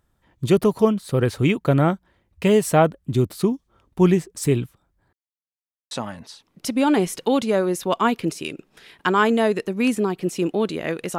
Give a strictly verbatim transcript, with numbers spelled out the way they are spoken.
ᱡᱚᱛᱚᱠᱷᱚᱱ ᱥᱚᱨᱮᱥ ᱦᱩᱭᱩᱜ ᱠᱟᱱᱟ ᱠᱮᱭᱥᱟᱫᱡᱩᱛᱥᱩ (ᱯᱩᱞᱤᱥ ᱥᱤᱞᱯᱚ) ᱾ Science. To be honest, audio is what I consume, and I know that the reason I consume audio is